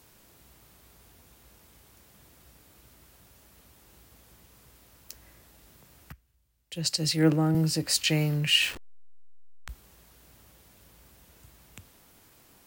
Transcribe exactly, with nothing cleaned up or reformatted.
Just as your lungs exchange